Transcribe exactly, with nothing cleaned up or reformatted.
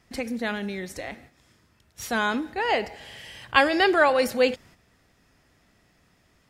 takes me down on New Year's Day? Some. Good. I remember always waking